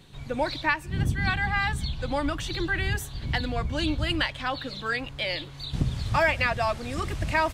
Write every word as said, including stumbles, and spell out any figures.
The more capacity this rear udder has, the more milk she can produce, and the more bling bling that cow can bring in. All right now, dog, when you look at the cow